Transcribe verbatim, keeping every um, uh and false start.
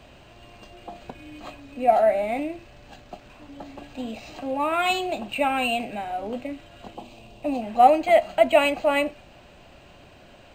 We are in the slime giant mode, and we'll go into a giant slime.